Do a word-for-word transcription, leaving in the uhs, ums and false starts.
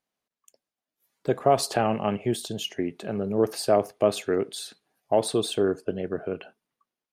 The Crosstown on Houston Street and the north-south bus routes also serve the neighborhood.